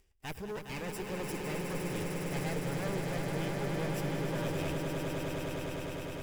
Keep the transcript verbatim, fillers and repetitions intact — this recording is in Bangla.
এখনো আনাচে কানাচে কান কাটলে তাহার মহা উপায় হয়ে পরিবার শুনিতে পাওয়া যায়।